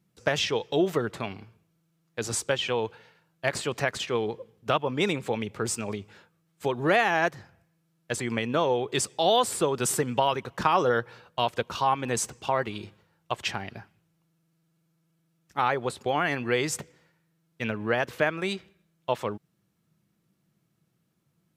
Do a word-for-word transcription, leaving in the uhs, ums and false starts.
special overtone, has a special extra-textual double meaning for me personally. For red, as you may know, is also the symbolic color of the Communist Party of China. I was born and raised in a red family of a